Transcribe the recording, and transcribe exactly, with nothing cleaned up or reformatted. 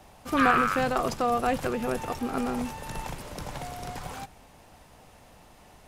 Schon mal eine Pferdeausdauer reicht, aber ich habe jetzt auch einen anderen.